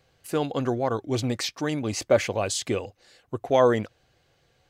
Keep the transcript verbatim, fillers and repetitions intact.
film underwater was an extremely specialized skill, requiring